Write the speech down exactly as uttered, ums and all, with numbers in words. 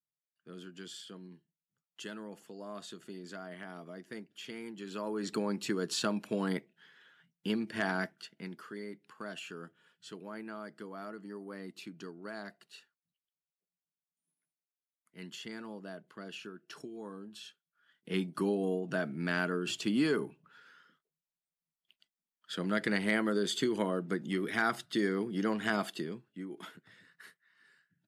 Those are just some general philosophies I have. I think change is always going to, at some point, impact and create pressure. So why not go out of your way to direct and channel that pressure towards a goal that matters to you? So I'm not going to hammer this too hard, but you have to, you don't have to, you